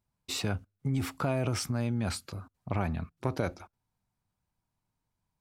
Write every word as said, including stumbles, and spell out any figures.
не в кайросное место ранен. Вот это.